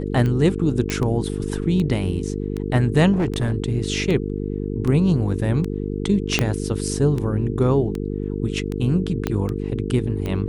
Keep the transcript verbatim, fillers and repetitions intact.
and lived with the trolls for three days, and then returned to his ship, bringing with him two chests of silver and gold, which Ingiborg had given him.